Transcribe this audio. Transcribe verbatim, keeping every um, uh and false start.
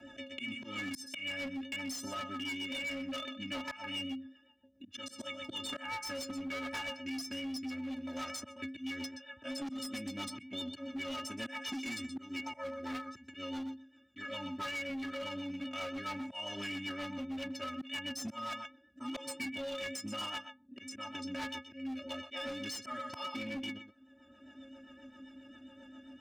influence and, and celebrity and, uh, you know, having just like closer access than we've ever had to these things, you know, in the last fifty years. That's one of those things most people don't realize, and it actually is really hard work to build your own brand, your own, uh, your own following, your own momentum, and it's not, for most people, it's not, it's not this magic thing that, like, yeah, you just start talking and people